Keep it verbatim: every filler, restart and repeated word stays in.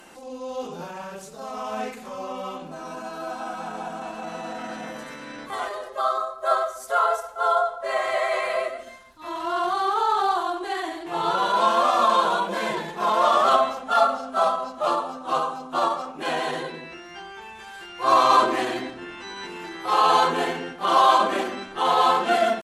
All at thy command. And all the stars obey. Amen. Amen. Amen. Amen. Amen.